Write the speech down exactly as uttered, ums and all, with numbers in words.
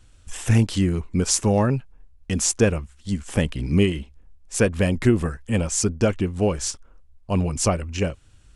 Thank you, Miss Thorne, instead of you thanking me, said Vancouver in a seductive voice on one side of Jeff.